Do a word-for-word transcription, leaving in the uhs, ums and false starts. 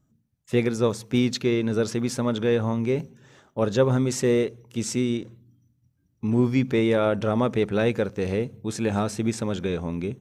Figures of speech के नज़र से भी समझ गए होंगे। और जब हम इसे किसी मूवी पे या ड्रामा पे अप्लाई करते हैं उस लिहाज से भी समझ गए होंगे।